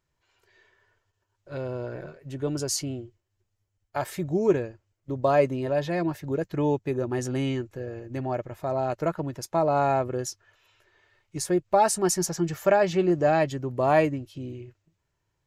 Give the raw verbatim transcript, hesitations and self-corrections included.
uh, digamos assim, a figura do Biden, ela já é uma figura trôpega, mais lenta, demora para falar, troca muitas palavras. Isso aí passa uma sensação de fragilidade do Biden, que